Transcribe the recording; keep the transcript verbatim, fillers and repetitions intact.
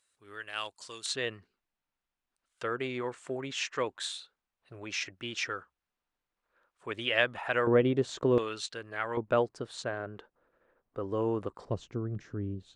We were now close in. Thirty or forty strokes, and we should beach her. For the ebb had already disclosed a narrow belt of sand below the clustering trees.